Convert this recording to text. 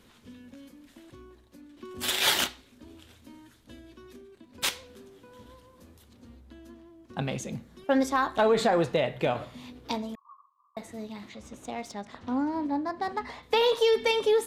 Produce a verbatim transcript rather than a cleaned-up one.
Amazing. From the top. I wish I was dead. Go. And the best actress is Sarah Styles. Oh, no, no, no, no. Thank you, thank you